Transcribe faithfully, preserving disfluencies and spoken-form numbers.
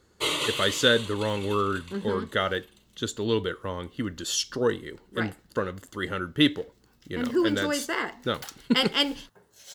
if I said the wrong word mm-hmm. or got it just a little bit wrong, he would destroy you right. in front of three hundred people. You and know? who and enjoys that? No. and and